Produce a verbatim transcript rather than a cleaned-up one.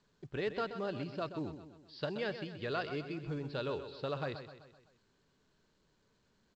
ప్రేతాత్మ లీసాకు సన్యాసి ఎలా ఏకీభవించాలో సలహా ఇస్తుంది.